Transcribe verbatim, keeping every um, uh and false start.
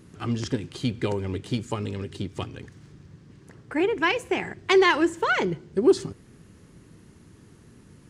I'm just going to keep going. I'm going to keep funding. I'm going to keep funding. Great advice there. And that was fun. It was fun.